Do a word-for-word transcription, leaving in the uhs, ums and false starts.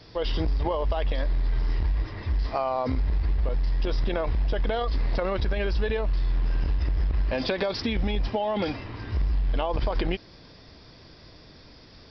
questions as well if I can't. Um, but just, you know, check it out. Tell me what you think of this video. And check out Steve Mead's forum and, and all the fucking music.